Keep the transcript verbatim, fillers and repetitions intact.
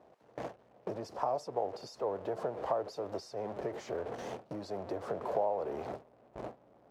It is possible to store different parts of the same picture using different quality.